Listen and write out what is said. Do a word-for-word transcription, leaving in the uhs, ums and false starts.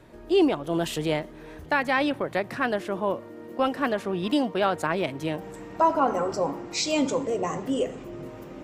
一秒钟的时间，大家一会儿在看的时候，观看的时候一定不要眨眼睛。报告梁总，试验准备完毕。